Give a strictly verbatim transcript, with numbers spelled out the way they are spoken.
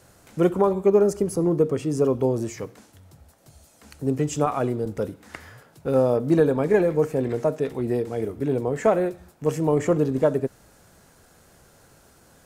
Vă recomand cu căldură, în schimb, să nu depășiți zero virgulă douăzeci și opt din pricina alimentării. Bilele mai grele vor fi alimentate o idee mai greu. Bilele mai ușoare vor fi mai ușor de ridicat decât